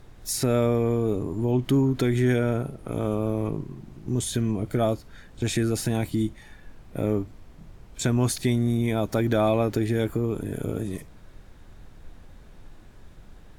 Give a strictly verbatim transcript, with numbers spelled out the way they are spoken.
z Voltu, takže uh, musím akorát řešit zase nějaký uh, přemostění a tak dále, takže jako uh,